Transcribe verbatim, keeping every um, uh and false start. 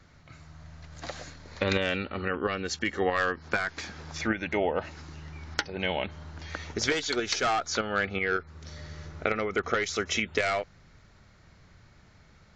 And then I'm going to run the speaker wire back through the door to the new one. It's basically shot somewhere in here. I don't know whether Chrysler cheaped out